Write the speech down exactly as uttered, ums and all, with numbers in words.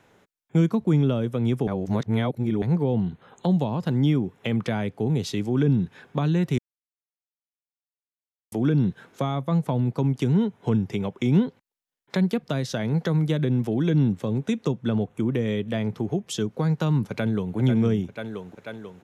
Người có quyền lợi và nghĩa vụ một ngạo nghi luận gồm ông Võ Thành Nhiêu, em trai của nghệ sĩ Vũ Linh, bà Lê Thị Vũ Linh và văn phòng công chứng Huỳnh Thị Ngọc Yến. Tranh chấp tài sản trong gia đình Vũ Linh vẫn tiếp tục là một chủ đề đang thu hút sự quan tâm và tranh luận của nhiều người.